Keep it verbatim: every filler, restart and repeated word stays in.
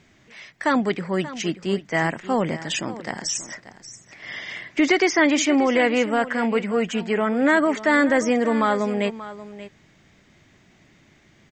کمبودهای جدی در فعالیتشان بوده است. جزئیات سنجش مالیوی و کمبودهای جدی را نگفتند، از این رو معلوم نیست.